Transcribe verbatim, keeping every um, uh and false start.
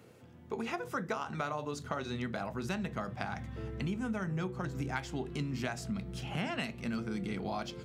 But we haven't forgotten about all those cards in your Battle for Zendikar pack, and even though there are no cards with the actual ingest mechanic in Oath of the Gatewatch,